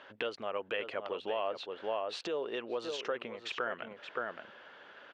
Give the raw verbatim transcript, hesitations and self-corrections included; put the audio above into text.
does not obey Kepler's laws, still it was a striking experiment.